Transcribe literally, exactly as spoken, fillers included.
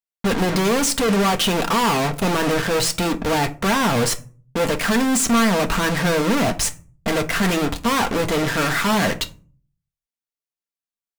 But Medea stood watching all from under her steep black brows, with a cunning smile upon her lips and a cunning plot within her heart.